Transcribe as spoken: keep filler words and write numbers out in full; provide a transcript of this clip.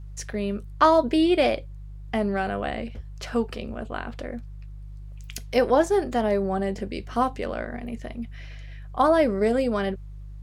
scream, "I'll beat it," and run away, choking with laughter. It wasn't that I wanted to be popular or anything. All I really wanted